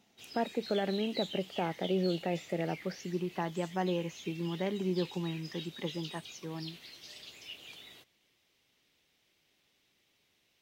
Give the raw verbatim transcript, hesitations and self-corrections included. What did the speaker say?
Particolarmente apprezzata risulta essere la possibilità di avvalersi di modelli di documento e di presentazioni.